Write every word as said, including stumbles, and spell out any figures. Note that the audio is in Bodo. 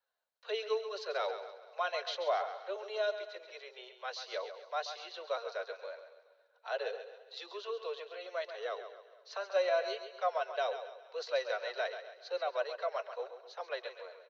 फैगौ बोसोराव मानेकश'आ रौनिया बिथोनगिरिनि मासियाव मासि जौगाहोजादोंमोन आरो जिगुजौ द'जिब्रै मायथाइयाव सानजायारि कामान्डआव बोस्लायजानायलाय सोनाबारि कामान्डखौ सामलायदोंमोन।